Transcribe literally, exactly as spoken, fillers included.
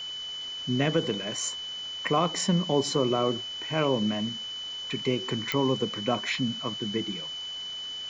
Nevertheless, Clarkson also allowed Perelman to take control of the production of the video.